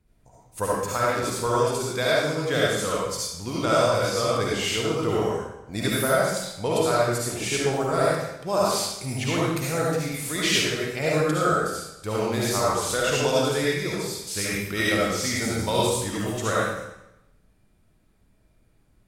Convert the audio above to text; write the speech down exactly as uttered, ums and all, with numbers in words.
From timeless pearls to dazzling gemstones, Blue Nile has something she'll adore. Need it fast? Most items can ship overnight. Plus, enjoy guaranteed free shipping and returns. Don't miss our special Mother's Day deals. Save big on the season's most beautiful trend.